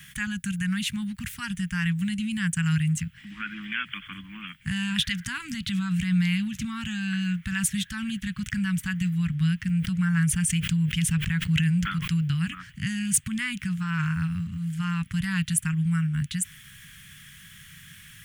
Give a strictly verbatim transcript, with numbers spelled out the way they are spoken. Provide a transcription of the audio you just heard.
alături de noi și mă bucur foarte tare. Bună dimineața, Laurențiu! Bună dimineața, sărut mâna! Așteptam de ceva vreme. Ultima oară, pe la sfârșitul anului trecut, când am stat de vorbă, când tocmai lansasei tu piesa Prea Curând, da, cu Tudor, da. Spuneai că va, va apărea acest album anul acesta.